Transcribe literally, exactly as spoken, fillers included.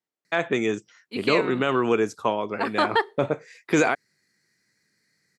laughing is you I don't remember what it's called right now because I